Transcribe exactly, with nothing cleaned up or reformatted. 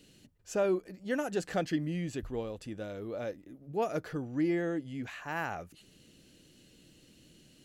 So you're not just country music royalty, though. Uh, what a career you have.